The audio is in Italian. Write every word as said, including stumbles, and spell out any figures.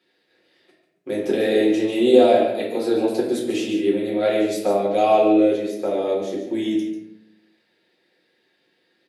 Mentre ingegneria è cose molto più specifiche, quindi magari ci sta G A L, ci sta circuiti.